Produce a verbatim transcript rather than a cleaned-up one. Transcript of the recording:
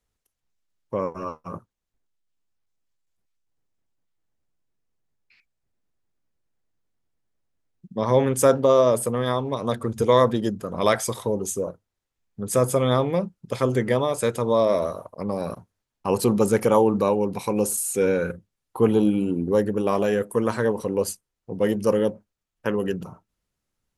ف ما هو من ساعة بقى ثانوية عامة أنا كنت لعبي جدا على عكسك خالص بقى. من ساعة ثانوية عامة دخلت الجامعة ساعتها بقى أنا على طول بذاكر أول بأول، بخلص آه، كل الواجب اللي عليا، كل حاجة بخلصها وبجيب درجات حلوة جدا.